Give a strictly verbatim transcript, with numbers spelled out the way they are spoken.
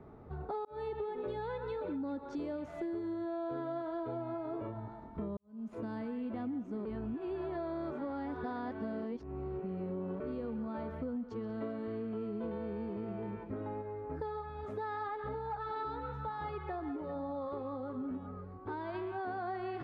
Ôi buồn nhớ như một chiều xưa, hồn say đắm rồi tiếng yêu vội ta tới yêu yêu ngoài phương trời. Không gian u ám phai tâm hồn, anh ơi